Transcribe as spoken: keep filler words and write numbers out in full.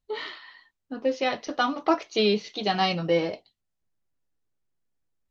私はちょっとあんまパクチー好きじゃないので、